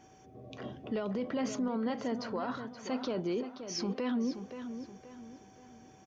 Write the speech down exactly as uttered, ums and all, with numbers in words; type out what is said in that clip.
Leurs déplacements natatoires, saccadés, sont permis.